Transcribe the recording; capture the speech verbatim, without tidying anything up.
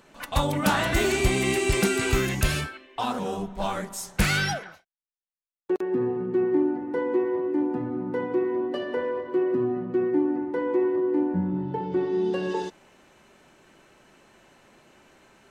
O'Reilly Auto Parts.